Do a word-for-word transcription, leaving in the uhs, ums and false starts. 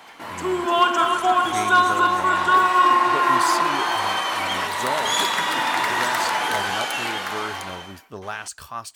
two hundred forty-seven percent! But we see uh, an exalt, the rest, like an updated version of the last cost